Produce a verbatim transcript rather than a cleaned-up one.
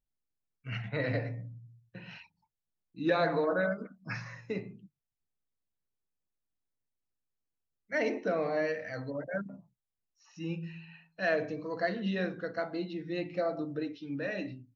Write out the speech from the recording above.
E agora, é, então, é, agora sim, é, eu tenho que colocar em dia, porque eu acabei de ver aquela do Breaking Bad.